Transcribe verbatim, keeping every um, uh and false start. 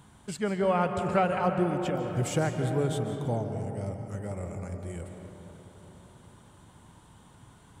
Just gonna go out to try to outdo each other. If Shaq is listening, call me. I got, I got an idea.